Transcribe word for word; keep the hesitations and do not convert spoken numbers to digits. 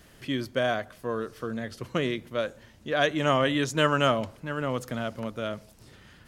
pews back for, for next week. But, yeah, you know, you just never know. Never know what's going to happen with that.